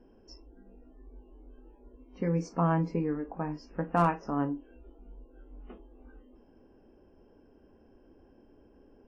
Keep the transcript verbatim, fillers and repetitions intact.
to respond to your request for thoughts on